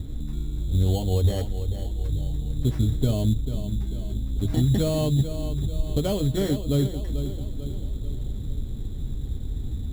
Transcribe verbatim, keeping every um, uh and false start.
You want to look up. This is dumb. This is dumb. But that was great. Like.